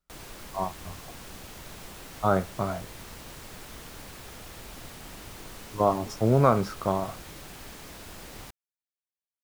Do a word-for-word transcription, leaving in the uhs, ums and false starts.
ああ、はいはい。わあ、そうなんですか。